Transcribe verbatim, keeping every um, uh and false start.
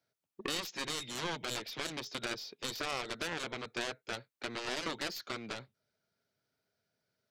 Eesti riigi juubeliks valmistudes ei saa aga tähelepanuta jätta ka meie elukeskkonda.